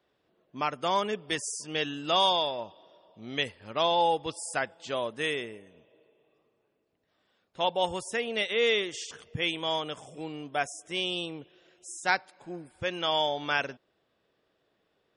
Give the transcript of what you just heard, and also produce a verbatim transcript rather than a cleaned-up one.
مردان بسم الله محراب و سجاده، تا با حسین عشق پیمان خون بستیم، صد کوفه نامرد